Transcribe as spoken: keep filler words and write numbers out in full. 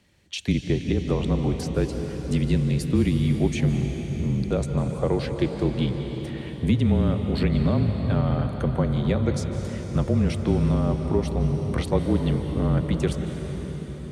четыре-пять лет должна будет стать дивидендной историей и, в общем, даст нам хороший capital gain. Видимо, уже не нам, а компании Яндекс. Напомню, что на прошлом, прошлогоднем а, питерском